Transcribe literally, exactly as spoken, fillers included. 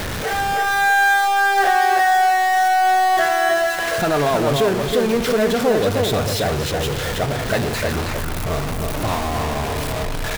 看到了吗？我是正音出来之后，我才上下一个手势，然后赶紧抬住抬住啊啊！